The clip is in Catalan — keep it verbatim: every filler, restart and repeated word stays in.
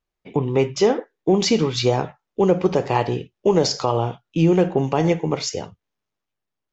Un metge, un cirurgià, un apotecari, una escola i una companya comercial.